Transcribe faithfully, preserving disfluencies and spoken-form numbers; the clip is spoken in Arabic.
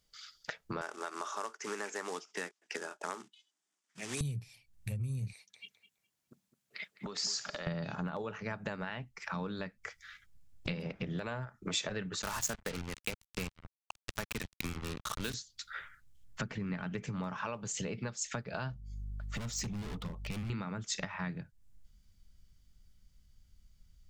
ما ما, ما خرجت منها زي ما قلت لك كده. تمام. جميل جميل. بص آه انا اول حاجه هبدا معاك هقول لك آه اللي انا مش قادر بصراحه اصدق اني رجعت تاني. فاكر اني خلصت، فاكر اني عديت المرحله، بس لقيت نفسي فجاه في نفس النقطه كاني ما عملتش اي حاجه.